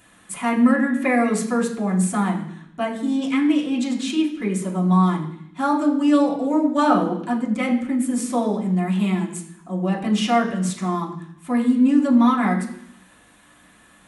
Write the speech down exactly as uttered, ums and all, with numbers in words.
had murdered Pharaoh's firstborn son, but he and the aged chief priests of Ammon held the weal or woe of the dead prince's soul in their hands, a weapon sharp and strong, for he knew the monarch's